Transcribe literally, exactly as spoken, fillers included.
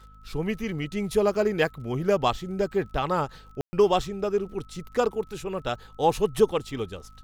সমিতির মিটিং চলাকালীন এক মহিলা বাসিন্দাকে টানা অন্য বাসিন্দাদের উপর চিৎকার করতে শোনাটা অসহ্যকর ছিল জাস্ট!